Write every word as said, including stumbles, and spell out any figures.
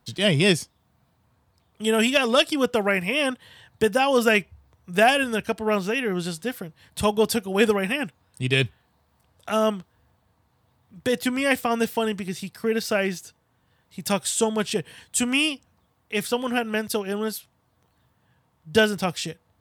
Yeah, he is. You know, he got lucky with the right hand, but that was like that. And a couple rounds later, it was just different. Togo took away the right hand. He did. Um, but to me, I found it funny because he criticized. He talked so much shit. To me, if someone had mental illness, doesn't talk shit.